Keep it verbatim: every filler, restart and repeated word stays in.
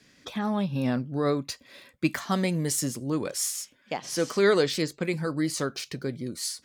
Callahan wrote Becoming Missus Lewis. Yes. So clearly she is putting her research to good use.